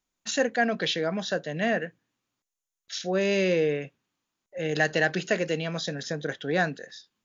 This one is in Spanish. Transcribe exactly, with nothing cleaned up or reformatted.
cercano que llegamos a tener fue eh, la terapista que teníamos en el centro de estudiantes.